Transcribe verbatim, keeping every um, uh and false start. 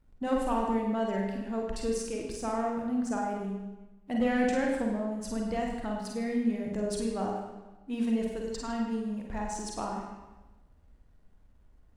No father and mother can hope to escape sorrow and anxiety, and there are dreadful moments when death comes very near those we love, even if for the time being it passes by.